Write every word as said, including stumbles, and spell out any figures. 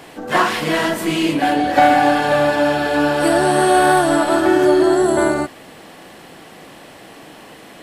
تحيا فينا الآن.